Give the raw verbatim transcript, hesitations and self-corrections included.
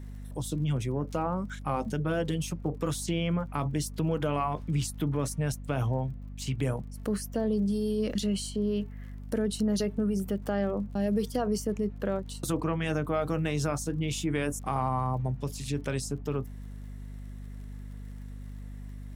osobního života a tebe, Denčo, poprosím, abys tomu dala výstup vlastně z tvého příběhu. Spousta lidí řeší, proč neřeknu víc detailů. A já bych chtěla vysvětlit, proč. Soukromí je taková jako nejzásadnější věc a mám pocit, že tady se to do